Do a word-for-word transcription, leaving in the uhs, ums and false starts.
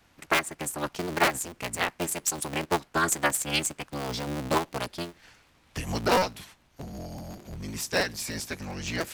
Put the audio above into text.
está essa questão aqui no Brasil? Quer dizer, a percepção sobre a importância da ciência e tecnologia mudou por aqui? Tem mudado. O, o Ministério de Ciência e Tecnologia